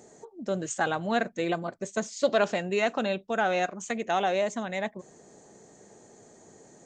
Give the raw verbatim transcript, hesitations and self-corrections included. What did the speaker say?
donde está la muerte, y la muerte está súper ofendida con él por haberse quitado la vida de esa manera. Que